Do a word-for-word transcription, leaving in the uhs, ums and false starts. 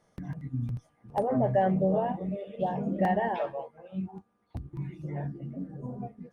ab'amagambo b'abagara